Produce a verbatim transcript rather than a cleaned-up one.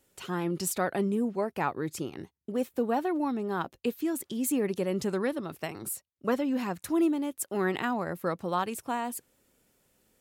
Time to start a new workout routine. With the weather warming up, it feels easier to get into the rhythm of things. Whether you have twenty minutes or an hour for a Pilates class